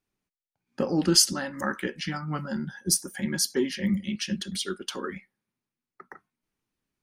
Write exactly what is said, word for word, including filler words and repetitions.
The oldest landmark at Jiangwemen is the famous Beijing Ancient Observatory.